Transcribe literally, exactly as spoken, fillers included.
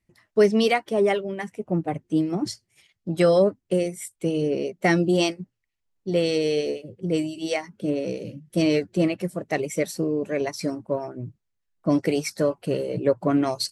Pues mira que hay algunas que compartimos. Yo, este, también le, le diría que, que tiene que fortalecer su relación con, con Cristo, que lo conozca